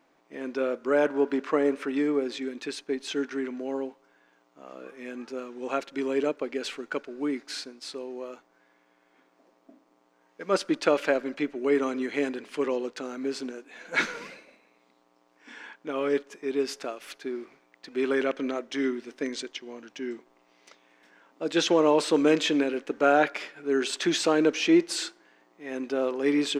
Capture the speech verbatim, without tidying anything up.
And uh, Brad will be praying for you as you anticipate surgery tomorrow. Uh, and uh, we'll have to be laid up, I guess, for a couple weeks. And so uh, it must be tough having people wait on you hand and foot all the time, isn't it? No, it it is tough to, to be laid up and not do the things that you want to do. I just want to also mention that at the back, there's two sign-up sheets. And uh, ladies,